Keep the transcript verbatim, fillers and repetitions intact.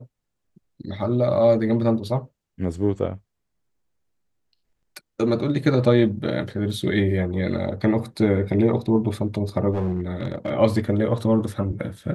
محلة، اه دي جنب طنطا صح؟ مظبوط اه. طب ما تقول لي كده طيب، آه، بتدرسوا ايه يعني؟ انا كان اخت كان ليا اخت برضه في طنطا متخرجة من، آه، قصدي كان ليا اخت برضه في هن- في